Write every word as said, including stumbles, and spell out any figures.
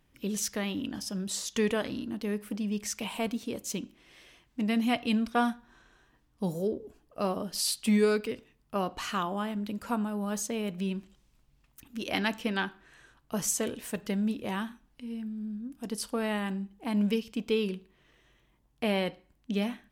elsker en, og som støtter en, og det er jo ikke fordi vi ikke skal have de her ting, men den her indre ro og styrke og power, jamen den kommer jo også af, at vi, vi anerkender os selv for dem vi er, øhm, og det tror jeg er en, er en vigtig del af, ja,